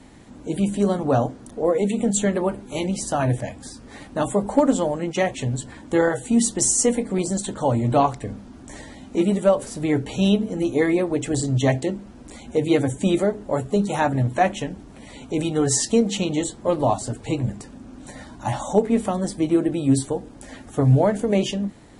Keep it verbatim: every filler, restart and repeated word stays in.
if you feel unwell, or if you're concerned about any side effects. Now, for cortisone injections, there are a few specific reasons to call your doctor. If you develop severe pain in the area which was injected, if you have a fever or think you have an infection, if you notice skin changes or loss of pigment. I hope you found this video to be useful. For more information,